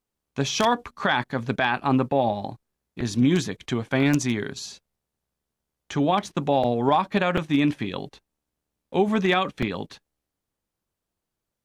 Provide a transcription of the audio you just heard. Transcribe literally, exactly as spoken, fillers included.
The sharp crack of the bat on the ball is music to a fan's ears. To watch the ball rocket out of the infield, over the outfield,